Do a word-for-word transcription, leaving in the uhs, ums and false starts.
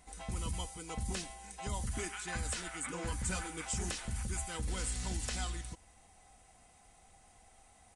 when I'm up in the booth. Y'all bitch ass niggas know I'm telling the truth. This that West Coast Cali.